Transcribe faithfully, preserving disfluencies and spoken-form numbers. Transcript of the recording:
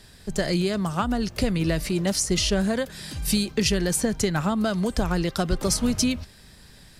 أيام عمل كاملة في نفس الشهر في جلسات عامة متعلقة بالتصويت